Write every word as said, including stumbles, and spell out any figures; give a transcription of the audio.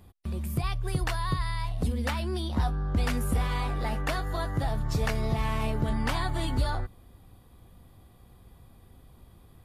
Exactly why you light me up inside like the fourth of July. Whenever you're